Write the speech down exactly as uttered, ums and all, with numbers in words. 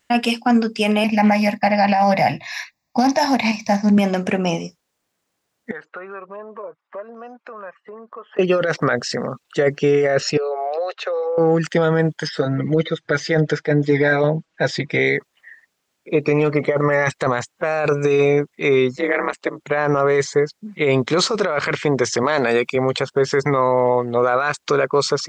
que es cuando tienes la mayor carga laboral. ¿Cuántas horas estás durmiendo en promedio? Estoy durmiendo actualmente unas cinco o seis horas máximo, ya que ha sido mucho últimamente, son muchos pacientes que han llegado, así que he tenido que quedarme hasta más tarde, eh, llegar más temprano a veces, e incluso trabajar fin de semana, ya que muchas veces no, no da abasto la cosa, así